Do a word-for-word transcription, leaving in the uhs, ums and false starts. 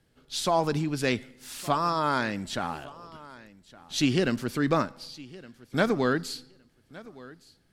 saw that he was a fine child, she hid him for three months. In other words,